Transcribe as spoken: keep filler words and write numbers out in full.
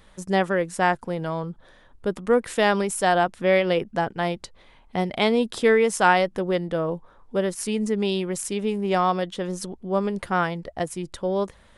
is never exactly known, but the Brooke family sat up very late that night, and any curious eye at the window would have seen to me receiving the homage of his womankind as he told